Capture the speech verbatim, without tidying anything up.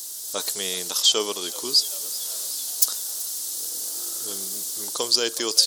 רק מלחשוב על ריכוז. במקום זה הייתי רוצה